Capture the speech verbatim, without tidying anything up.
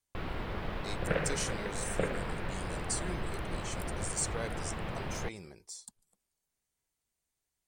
A practitioner's feeling of being in tune with a patient is described as entrainment.